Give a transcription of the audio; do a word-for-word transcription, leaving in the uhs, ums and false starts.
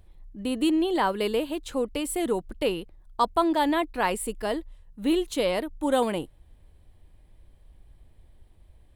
दीदींनी लावलेले हे छोटेसे रोपटे अपंगांना ट्रायसिकल, व्हीलचेअर पुरवणे.